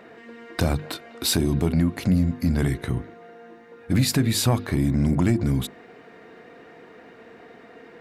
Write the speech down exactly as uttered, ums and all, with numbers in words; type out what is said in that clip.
Tat se je obrnil k njim in rekel: Vi ste visoke in ugledne.